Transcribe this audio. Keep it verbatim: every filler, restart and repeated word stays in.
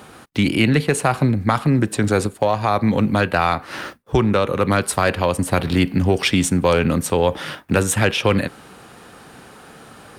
die ähnliche Sachen machen bzw. vorhaben und mal da hundert oder mal zweitausend Satelliten hochschießen wollen und so. Und das ist halt schon